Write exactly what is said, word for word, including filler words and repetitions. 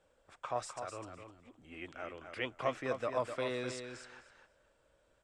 Of course, I don't, you, I don't drink coffee at the office.